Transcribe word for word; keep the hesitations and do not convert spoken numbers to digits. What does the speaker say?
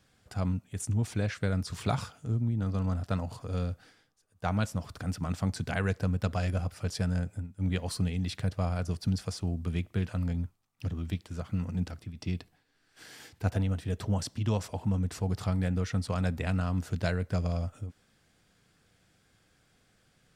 haben, jetzt nur Flash wäre dann zu flach irgendwie, ne, sondern man hat dann auch äh, damals noch ganz am Anfang zu Director mit dabei gehabt, falls ja eine, irgendwie auch so eine Ähnlichkeit war, also zumindest was so Bewegtbild anging oder bewegte Sachen und Interaktivität. Da hat dann jemand wie der Thomas Biedorf auch immer mit vorgetragen, der in Deutschland so einer der Namen für Director war.